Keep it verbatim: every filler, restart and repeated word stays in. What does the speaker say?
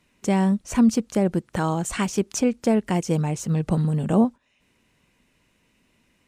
장 삼십 절부터 사십칠 절까지의 말씀을 본문으로